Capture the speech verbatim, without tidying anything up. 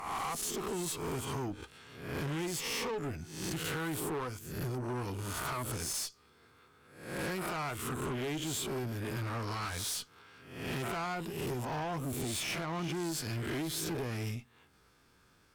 obstacles with hope, and raise children to carry forth in the world with confidence. Thank God for courageous women in our lives. May God give all who face challenges and griefs today